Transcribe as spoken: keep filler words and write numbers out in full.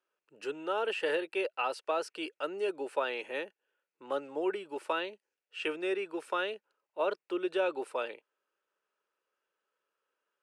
जुन्नर शहर के आसपास की अन्य गुफाएँ हैं मनमोडी गुफाएँ, शिवनेरी गुफाएँ और तुलजा गुफाएँ।